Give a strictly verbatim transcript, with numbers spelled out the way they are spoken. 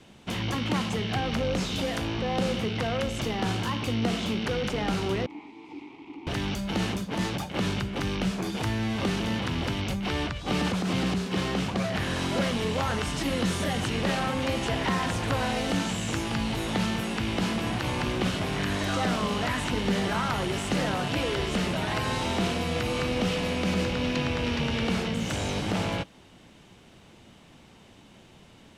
I'm captain of this ship, but if it goes down, I can let you go down with. When you want us two cents, you don't need to ask twice. Don't ask him at all, you're still his